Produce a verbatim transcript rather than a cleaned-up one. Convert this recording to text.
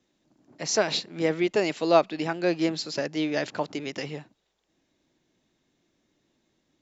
As such, we have written a follow-up to the Hunger Games society we have cultivated here.